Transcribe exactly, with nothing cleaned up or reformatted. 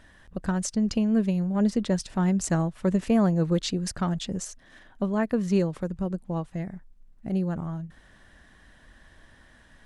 But Constantine Levine wanted to justify himself for the failing of which he was conscious, of lack of zeal for the public welfare. And he went on.